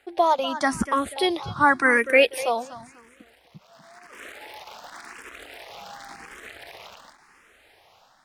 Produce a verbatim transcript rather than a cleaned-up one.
The body doth often harbor a great soul.